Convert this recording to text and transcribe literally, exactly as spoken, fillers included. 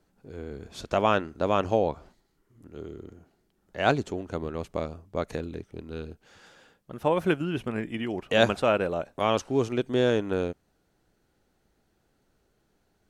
Øh, så der var en, der var en hård, øh, ærlig tone, kan man også bare, bare kalde det. Ikke? Men, øh, man får i hvert fald at vide, hvis man er en idiot, ja, om man så er det eller ej. Randers Guld er sådan lidt mere en... Øh,